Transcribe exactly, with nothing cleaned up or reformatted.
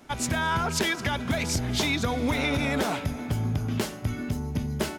Style, she's got grace, she's a winner.